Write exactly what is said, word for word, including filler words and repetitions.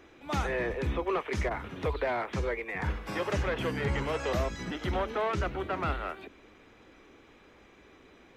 Eh, soc un africà, soc de, soc de Guinea. Jo prefereixo mi Ikimoto. Ikimoto de puta maja.